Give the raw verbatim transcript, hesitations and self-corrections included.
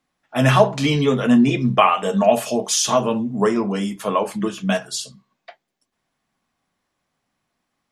Eine Hauptlinie und eine Nebenbahn der Norfolk Southern Railway verlaufen durch Madison.